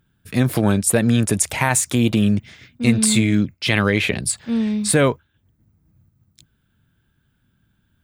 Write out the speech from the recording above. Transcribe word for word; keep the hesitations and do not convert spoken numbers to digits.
influence, that means it's cascading mm-hmm. into generations. Mm. So